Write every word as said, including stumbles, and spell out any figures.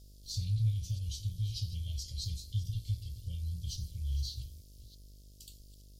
se han realizado estudios sobre la escasez hídrica que actualmente sufre la isla.